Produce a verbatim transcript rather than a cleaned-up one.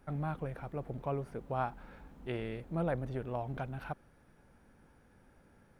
มากเลยครับแล้วผมก็รู้สึกว่าเอเมื่อไหร่มันจะหยุดร้องกันนะครับ